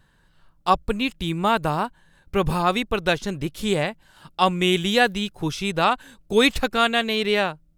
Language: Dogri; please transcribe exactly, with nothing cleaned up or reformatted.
अपनी टीमा दा प्रभावी प्रदर्शन दिक्खियै अमेलिया दी खुशी दा कोई ठकाना नेईं रेहा।